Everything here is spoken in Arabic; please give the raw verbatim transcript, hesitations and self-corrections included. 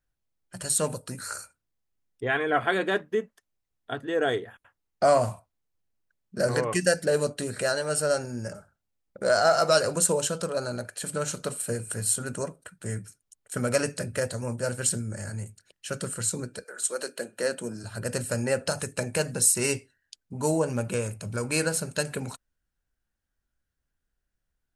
هتحس هو بطيخ. يعني لو حاجة جدد هتلاقيه ريح. اه، لا غير اه. كده هتلاقيه بطيخ يعني مثلا. ابعد بص، هو شاطر، انا انا اكتشفت ان هو شاطر في في السوليد ورك، في في مجال التنكات عموما، بيعرف يرسم يعني. شاطر في رسوم الت- رسومات التنكات والحاجات الفنيه بتاعت التنكات، بس ايه، جوه المجال. طب لو جه رسم تانك